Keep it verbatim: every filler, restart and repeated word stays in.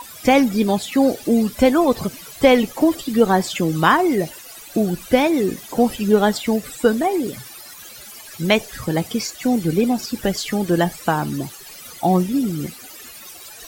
telle dimension ou telle autre, telle configuration mâle ou telle configuration femelle. Mettre la question de l'émancipation de la femme en ligne